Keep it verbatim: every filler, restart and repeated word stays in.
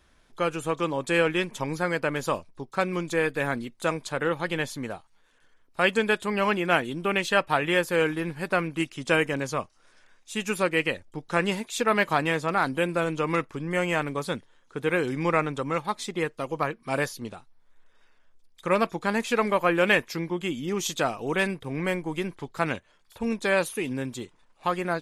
국가주석은 어제 열린 정상회담에서 북한 문제에 대한 입장차를 확인했습니다. 바이든 대통령은 이날 인도네시아 발리에서 열린 회담 뒤 기자회견에서 시 주석에게 북한이 핵실험에 관여해서는 안 된다는 점을 분명히 하는 것은 그들의 의무라는 점을 확실히 했다고 말, 말했습니다. 그러나 북한 핵실험과 관련해 중국이 이웃이자 오랜 동맹국인 북한을 통제할 수 있는지 확인하,